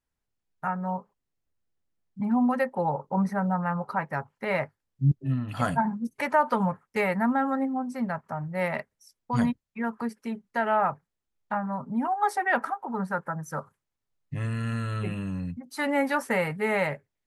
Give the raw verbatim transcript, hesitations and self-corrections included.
あの、日本語でこう、お店の名前も書いてあって、うん、はい。あ見つけたと思って、名前も日本人だったんで、そこはい。に予約して行ったら、あの、日本語喋る韓国の人だったんですよ。うーでん。中年女性で、